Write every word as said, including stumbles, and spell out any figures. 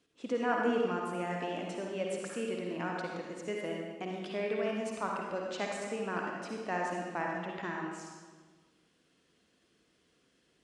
He did not leave Maudesley Abbey until he had succeeded in the object of his visit, and he carried away in his pocketbook checks to the amount of two thousand five hundred pounds.